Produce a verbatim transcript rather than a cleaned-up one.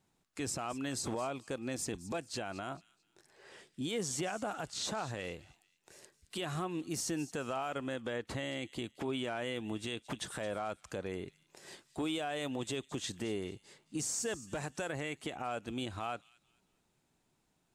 के सामने सवाल करने से बच जाना, ये ज़्यादा अच्छा है कि हम इस इंतज़ार में बैठें कि कोई आए मुझे कुछ खैरात करे, कोई आए मुझे कुछ दे। इससे बेहतर है कि आदमी हाथ